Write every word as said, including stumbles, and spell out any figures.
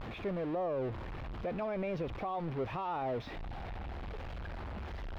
extremely low. That normally means there's problems with hives.